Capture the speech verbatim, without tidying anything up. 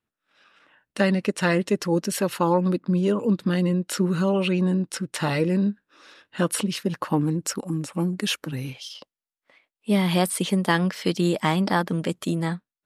deine geteilte Todeserfahrung mit mir und meinen Zuhörerinnen zu teilen. Herzlich willkommen zu unserem Gespräch. Ja, herzlichen Dank für die Einladung, Bettina.